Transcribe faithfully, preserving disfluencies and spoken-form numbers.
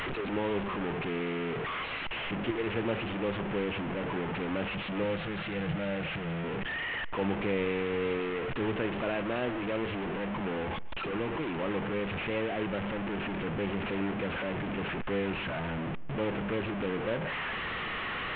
de modo como que si quieres ser más sigiloso puedes entrar como que más sigiloso, si eres más eh, como que te gusta disparar más, digamos, y entrar como loco, igual lo puedes hacer. Hay bastantes estrategias, técnicas, tácticas que puedes, um, bueno, que puedes implementar.